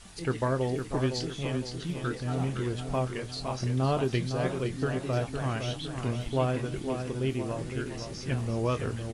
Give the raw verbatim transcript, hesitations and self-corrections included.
Mister Bartle put his hands deeper down into his pockets and nodded exactly thirty-five times to imply that it was the Lady Lodger and no other.